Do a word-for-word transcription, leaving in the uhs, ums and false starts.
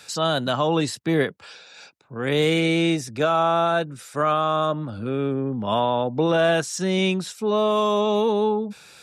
Son, the Holy Spirit. Praise God, from whom all blessings flow.